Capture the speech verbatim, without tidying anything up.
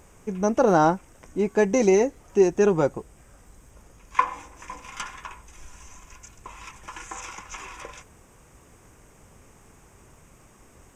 ಇದ ನಂತರ ಈ ಕಡ್ಡಿಲಿ ತಿರುಗಬೇಕು.